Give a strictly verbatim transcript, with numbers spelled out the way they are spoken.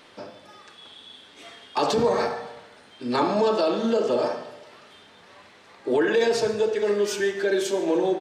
ಅಥವಾ ನಮ್ಮದಲ್ಲದ ಒಳ್ಳೆಯ ಸಂಗತಿಗಳನ್ನು ಸ್ವೀಕರಿಸುವ ಮನೋ